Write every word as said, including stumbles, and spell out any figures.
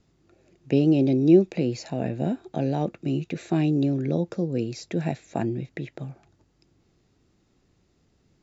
Being in a new place, however, allowed me to find new local ways to have fun with people.